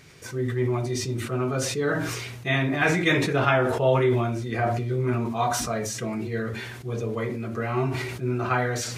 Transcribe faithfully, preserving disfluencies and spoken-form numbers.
Three green ones you see in front of us here. And as you get into the higher quality ones, you have the aluminum oxide stone here with the white and the brown. And then the higher